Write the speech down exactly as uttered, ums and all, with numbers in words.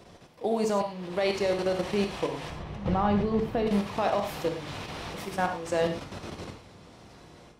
always on radio with other people. And I will phone him quite often if he's out on his own.